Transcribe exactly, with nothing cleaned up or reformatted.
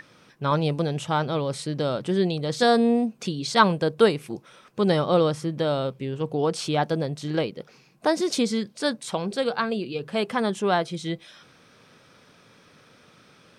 然后你也不能穿俄罗斯的，就是你的身体上的队服不能有俄罗斯的比如说国旗啊等等之类的。但是其实这从这个案例也可以看得出来，其实